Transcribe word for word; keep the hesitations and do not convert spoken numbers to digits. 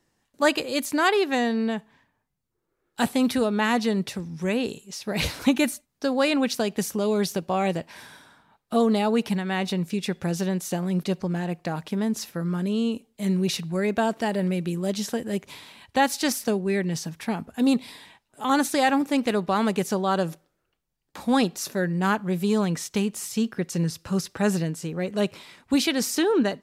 like, it's not even a thing to imagine to raise, right? Like, it's the way in which, like, this lowers the bar that, oh, now we can imagine future presidents selling diplomatic documents for money, and we should worry about that and maybe legislate. Like, that's just the weirdness of Trump. I mean, honestly, I don't think that Obama gets a lot of points for not revealing state secrets in his post-presidency, right? Like, we should assume that